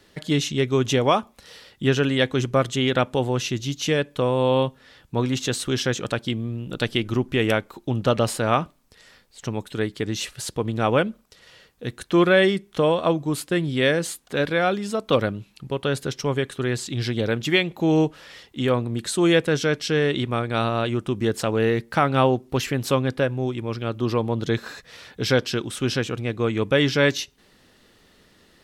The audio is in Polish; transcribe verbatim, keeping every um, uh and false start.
jakieś jego dzieła. Jeżeli jakoś bardziej rapowo siedzicie, to mogliście słyszeć o, takim, o takiej grupie jak Undadasea, zresztą o której kiedyś wspominałem, której to Augustyn jest realizatorem, bo to jest też człowiek, który jest inżynierem dźwięku i on miksuje te rzeczy i ma na YouTubie cały kanał poświęcony temu i można dużo mądrych rzeczy usłyszeć od niego i obejrzeć.